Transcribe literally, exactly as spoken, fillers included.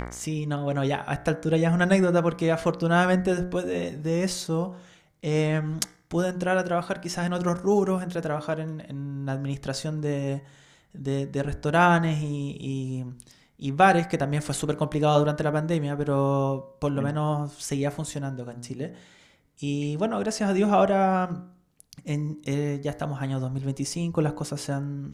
Sí, no, bueno, ya a esta altura ya es una anécdota porque afortunadamente después de, de eso eh, pude entrar a trabajar quizás en otros rubros, entré a trabajar en, en administración de, de, de restaurantes y, y, y bares, que también fue súper complicado durante la pandemia, pero por lo menos seguía funcionando acá en Chile. Y bueno, gracias a Dios ahora en, eh, ya estamos año dos mil veinticinco, las cosas se han,